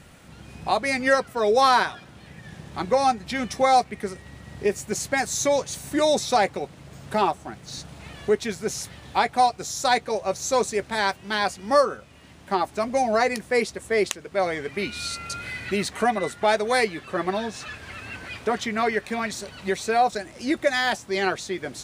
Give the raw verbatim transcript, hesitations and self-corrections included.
I'll be in Europe for a while. I'm going June twelfth because it's the Spent Fuel Cycle Conference, which is this, I call it the Cycle of Sociopath Mass Murder Conference. I'm going right in face to face to the belly of the beast. These criminals, by the way, you criminals, don't you know you're killing yourselves? And you can ask the N R C themselves.